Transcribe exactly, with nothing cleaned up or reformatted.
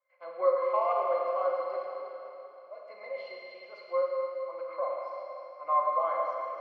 and work harder when times are difficult, well, it diminishes Jesus' work on the cross and our reliance on his